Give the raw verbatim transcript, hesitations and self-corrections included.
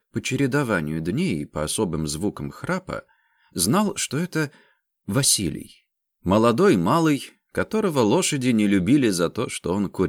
по чередованию дней и по особым звукам храпа, знал, что это Василий, молодой малый, которого лошади не любили за то, что он курил.